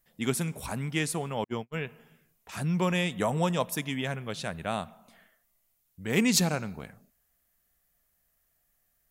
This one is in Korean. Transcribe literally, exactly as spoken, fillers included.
이것은 관계에서 오는 어려움을 단번에 영원히 없애기 위해 하는 것이 아니라 매니지하라는 거예요.